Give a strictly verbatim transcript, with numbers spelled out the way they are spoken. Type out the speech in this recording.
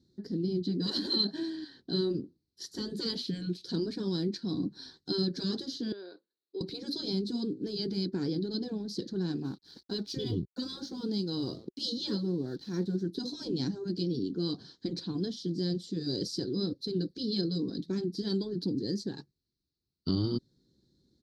肯定这个，嗯，暂暂时谈不上完成。呃，主要就是我平时做研究，那也得把研究的内容写出来嘛。呃，至于嗯刚刚说的那个毕业论文，它就是最后一年，它会给你一个很长的时间去写论，就你的毕业论文，就把你之前的东西总结起来。啊。